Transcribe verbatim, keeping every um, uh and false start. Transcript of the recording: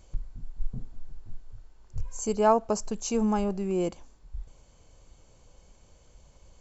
сериал постучи в мою дверь